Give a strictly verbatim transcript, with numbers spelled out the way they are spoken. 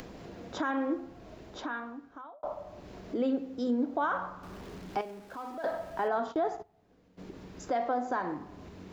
Chan Chang Hao, Lin Yinhua, and Cuthbert Aloysius Shepherdson.